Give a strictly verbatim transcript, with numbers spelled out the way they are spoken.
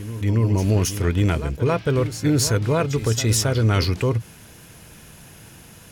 din urmă monstrul din adâncul apelor, însă doar după ce îi sare în ajutor